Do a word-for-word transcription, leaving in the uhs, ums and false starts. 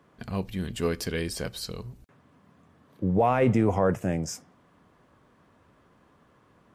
I hope you enjoyed today's episode. Why do hard things?